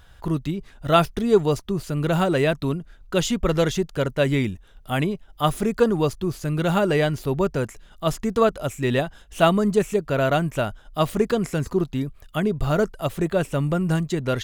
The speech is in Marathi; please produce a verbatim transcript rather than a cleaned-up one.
कृती राष्ट्रीय वस्तू संग्रहालयातून कशी प्रदर्शित करता येईल आणि आफ्रिकन वस्तू संग्रहालयांसोबतच अस्तित्वात असलेल्या सामंजस्य करारांचा आफ्रिकन संस्कृती आणि भारत आफ्रिका संबंधांचे दर्शन